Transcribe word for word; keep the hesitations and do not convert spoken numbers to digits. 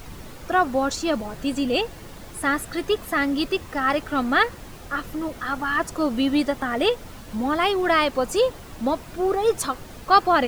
सत्र वर्षीय भतिजीले सांस्कृतिक साङ्गीतिक कार्यक्रममा आफ्नो आवाजको विविधताले मलाई उडाएपछि म पुरै छक्क परेँ।